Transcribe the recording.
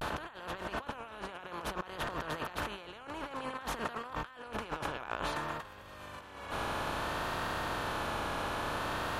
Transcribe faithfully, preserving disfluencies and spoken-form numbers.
Los veinticuatro grados llegaremos en varios puntos de Castilla y León y de mínimas en torno a los diez doce grados.